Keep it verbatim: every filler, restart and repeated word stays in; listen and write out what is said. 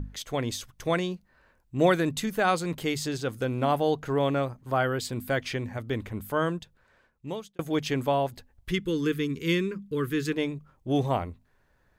twenty twenty, more than two thousand cases of the novel coronavirus infection have been confirmed, most of which involved people living in or visiting Wuhan.